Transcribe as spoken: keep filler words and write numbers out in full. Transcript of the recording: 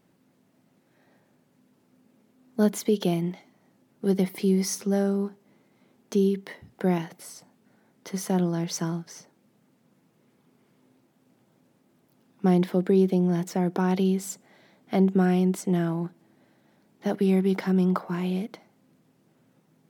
Let's begin with a few slow, deep breaths to settle ourselves. Mindful breathing lets our bodies and minds know that we are becoming quiet